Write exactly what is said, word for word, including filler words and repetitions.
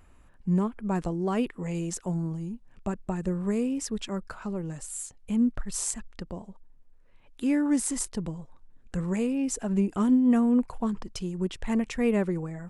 not by the light rays only, but by the rays which are colorless, imperceptible, irresistible, the rays of the unknown quantity which penetrate everywhere,